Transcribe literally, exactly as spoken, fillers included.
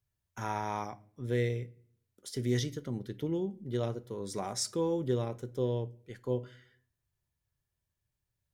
a vy prostě věříte tomu titulu, děláte to s láskou, děláte to jako